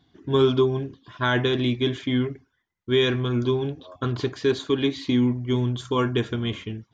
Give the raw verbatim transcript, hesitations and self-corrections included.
Muldoon had a legal feud where Muldoon unsuccessfully sued Jones for defamation.